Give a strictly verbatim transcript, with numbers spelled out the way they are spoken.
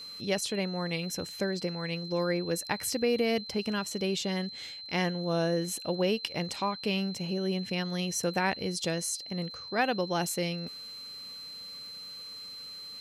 yesterday morning, so Thursday morning, Lori was extubated, taken off sedation, and was awake and talking to Haley and family. So that is just an incredible blessing.